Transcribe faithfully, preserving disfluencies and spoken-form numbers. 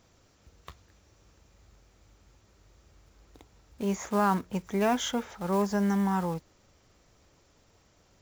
ислам итляшев роза на морозе.